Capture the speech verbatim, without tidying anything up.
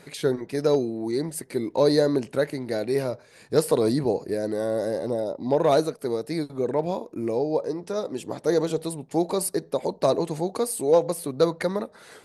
اكشن كده ويمسك الاي يعمل تراكنج عليها. يا اسطى رهيبه يعني. انا أنا مره عايزك تبقى تيجي تجربها، اللي هو انت مش محتاج يا باشا تظبط فوكس، انت حط على الاوتو فوكس وقف بس قدام الكاميرا